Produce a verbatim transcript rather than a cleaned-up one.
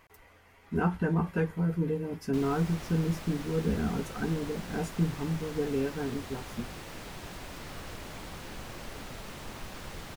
Nach der Machtergreifung der Nationalsozialisten wurde er als einer der ersten Hamburger Lehrer entlassen.